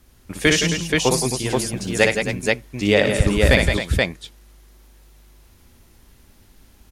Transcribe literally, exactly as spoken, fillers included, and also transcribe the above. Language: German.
Fischen, Krustentieren, Insekten, die er im Flug fängt.